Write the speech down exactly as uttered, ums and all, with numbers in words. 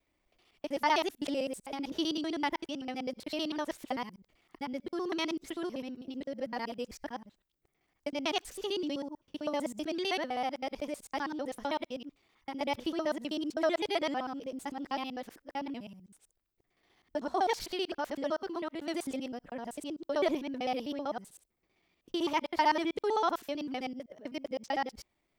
Det var det billigste en helig natt in med den träning av slag. Den domen slog min huvud skar. Den next thing you was delivered that his son was hurting, and that he was being jolted around in some kind of conveyance. The horse shriek of the locomotive whistling across him told him where he was. He had traveled too often with the judge